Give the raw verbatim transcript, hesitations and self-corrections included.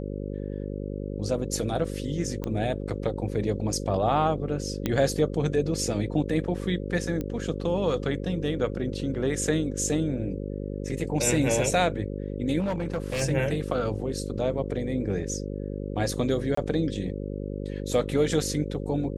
Usava dicionário físico na época para conferir algumas palavras e o resto ia por dedução. E com o tempo eu fui percebendo, puxa, eu tô, eu tô entendendo, eu aprendi inglês sem, sem, sem ter consciência, uhum. sabe? Em nenhum momento eu uhum. sentei e falei, eu vou estudar e vou aprender inglês. Mas quando eu vi, eu aprendi. Só que hoje eu sinto como